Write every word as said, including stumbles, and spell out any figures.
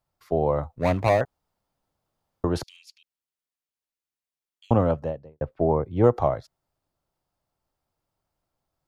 for one part, the responsible owner of that data for your parts.